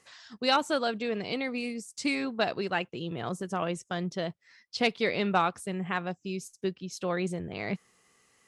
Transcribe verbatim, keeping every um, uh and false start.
We also love doing the interviews too, but we like the emails. It's always fun to check your inbox and have a few spooky stories in there.